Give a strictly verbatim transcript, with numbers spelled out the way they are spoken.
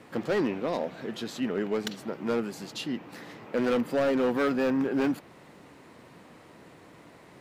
complaining at all. It just, you know, it wasn't, it's not, none of this is cheap. And then I'm flying over, then, and then